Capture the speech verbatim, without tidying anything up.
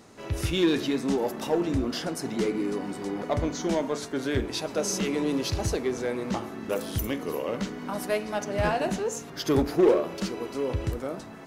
Viel hier so auf Pauli und Schanze die Ecke und so. Ab und zu mal was gesehen. Ich habe das irgendwie in die Straße gesehen. Das ist Mikro, oder? Aus welchem Material das ist? Styropor. Styropor, oder?